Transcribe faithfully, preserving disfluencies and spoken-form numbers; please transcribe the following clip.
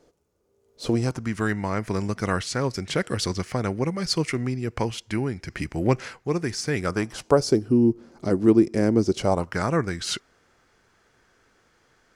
So we have to be very mindful and look at ourselves and check ourselves and find out, what are my social media posts doing to people? What what are they saying? Are they expressing who I really am as a child of God? Or are they